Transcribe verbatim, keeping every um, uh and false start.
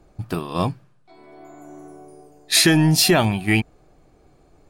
德。身向云